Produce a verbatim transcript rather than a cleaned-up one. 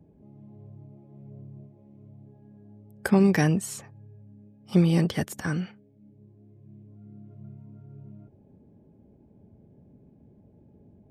Komm ganz im Hier und Jetzt an.